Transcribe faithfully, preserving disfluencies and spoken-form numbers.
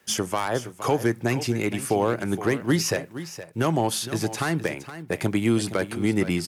Survive, COVID nineteen eighty-four, and the Great Reset, Nomos is a time bank that can be used by communities